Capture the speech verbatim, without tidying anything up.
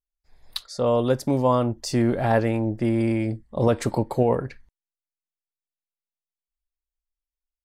So let's move on to adding the electrical cord.